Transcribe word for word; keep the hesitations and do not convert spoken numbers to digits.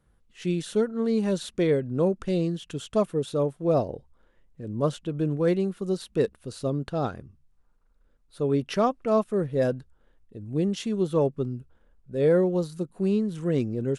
She certainly has spared no pains to stuff herself well, and must have been waiting for the spit for some time. So he chopped off her head, and when she was opened, there was the Queen's ring in her